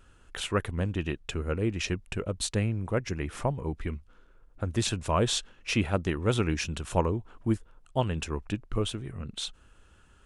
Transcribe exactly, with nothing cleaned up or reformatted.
recommended it to her ladyship to abstain gradually from opium, and this advice she had the resolution to follow with uninterrupted perseverance.